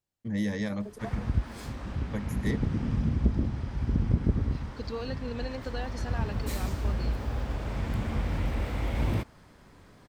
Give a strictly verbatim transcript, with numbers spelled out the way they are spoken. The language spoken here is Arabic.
هي هي انا كنت فاكر. فاكر ايه؟ كنت بقول لك ندمان ان انت ضيعت سنه على كده على الفاضي يعني.